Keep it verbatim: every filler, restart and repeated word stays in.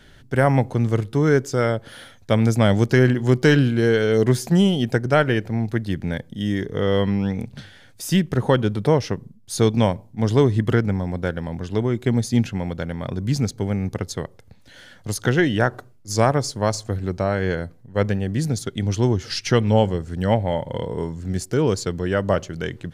прямо конвертується, там, не знаю, в отель, в отель Русні і так далі, і тому подібне. І ем, всі приходять до того, що все одно, можливо, гібридними моделями, можливо, якимись іншими моделями, але бізнес повинен працювати. Розкажи, як зараз у вас виглядає ведення бізнесу і, можливо, що нове в нього вмістилося, бо я бачив деякі